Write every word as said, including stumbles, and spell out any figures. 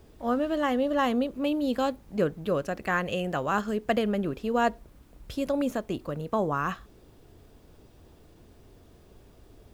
โอ๊ยไม่เป็นไรไม่เป็นไรไม่ไม่มีก็เดี๋ยวเดี๋ยวจัดการเองแต่ว่าเฮ้ยประเด็นมันอยู่ที่ว่าพี่ต้องมีสติกว่านี้เปล่าวะ